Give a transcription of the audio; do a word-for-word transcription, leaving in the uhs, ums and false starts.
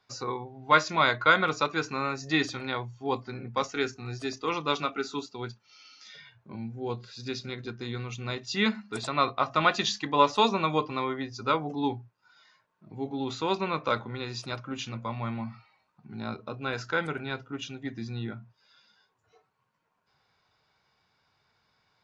Восьмая камера, соответственно, здесь у меня вот непосредственно здесь тоже должна присутствовать. Вот здесь мне где-то ее нужно найти. То есть она автоматически была создана. Вот она, вы видите, да, в углу. В углу создана. Так, у меня здесь не отключена, по-моему. У меня одна из камер, не отключен вид из нее.